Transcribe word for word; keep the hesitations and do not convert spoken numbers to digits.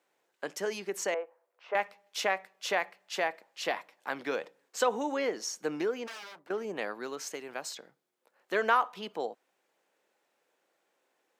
until you could say, check, check, check, check, check. I'm good. So who is the millionaire, billionaire real estate investor? They're not people